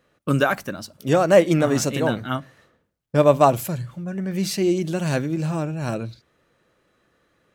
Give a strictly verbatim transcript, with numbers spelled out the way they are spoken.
Under akten alltså? Ja, nej, innan Aha, vi satte innan, igång. Ja. Jag bara, varför? Hon bara, men vi säger illa det här, vi vill höra det här.